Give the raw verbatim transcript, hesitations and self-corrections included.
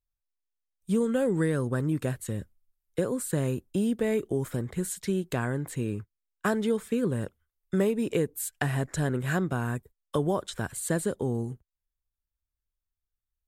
You'll know real when you get it. It'll say eBay Authenticity Guarantee. And you'll feel it. Maybe it's a head-turning handbag, a watch that says it all.